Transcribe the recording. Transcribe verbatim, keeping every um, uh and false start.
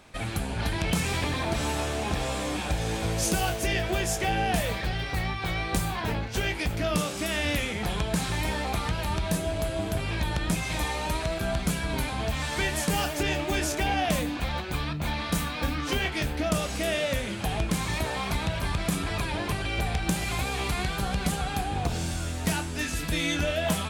Starting whiskey, drinking cocaine, been starting whiskey and drinking cocaine. Got this feeling